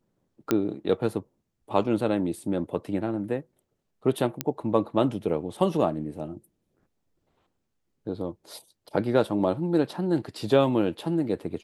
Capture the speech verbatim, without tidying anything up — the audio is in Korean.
그 옆에서 봐주는 사람이 있으면 버티긴 하는데 그렇지 않고 꼭 금방 그만두더라고. 선수가 아닌 이상은. 그래서 자기가 정말 흥미를 찾는 그 지점을 찾는 게 되게